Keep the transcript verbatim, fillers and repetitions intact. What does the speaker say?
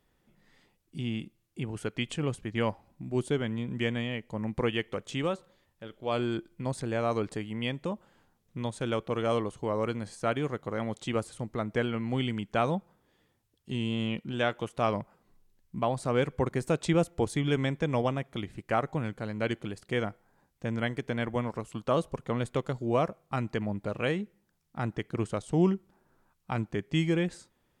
Y, y Vucetich los pidió. Vuce ven, viene con un proyecto a Chivas, el cual no se le ha dado el seguimiento, no se le ha otorgado los jugadores necesarios. Recordemos, Chivas es un plantel muy limitado y le ha costado. Vamos a ver, porque estas Chivas posiblemente no van a calificar con el calendario que les queda. Tendrán que tener buenos resultados porque aún les toca jugar ante Monterrey, ante Cruz Azul, ante Tigres